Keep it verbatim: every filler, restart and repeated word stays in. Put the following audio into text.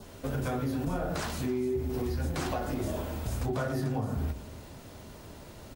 Kami semua di tulisannya bupati, bupati semua.